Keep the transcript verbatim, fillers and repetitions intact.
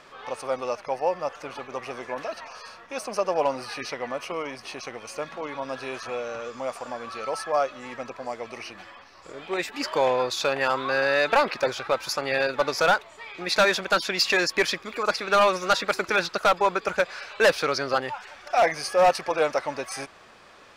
Pracowałem dodatkowo nad tym, żeby dobrze wyglądać. Jestem zadowolony z dzisiejszego meczu i z dzisiejszego występu i mam nadzieję, że moja forma będzie rosła i będę pomagał drużynie. Byłeś blisko strzelenia bramki, także chyba przy stanie dwa do zera. Myślałeś, żeby tańczyliście z pierwszej piłki, bo tak się wydawało z naszej perspektywy, że to chyba byłoby trochę lepsze rozwiązanie. Tak, gdzieś to raczej podjąłem taką decyzję.